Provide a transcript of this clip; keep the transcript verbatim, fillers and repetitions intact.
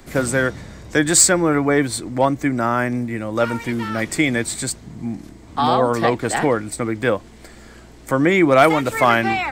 because they're they're just similar to waves one through nine, you know, eleven through nineteen. It's just more locust horde. It's no big deal. For me, what I wanted to find